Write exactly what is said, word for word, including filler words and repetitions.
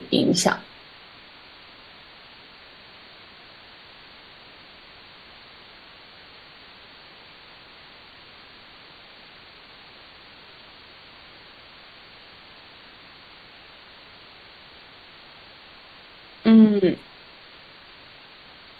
影响。嗯。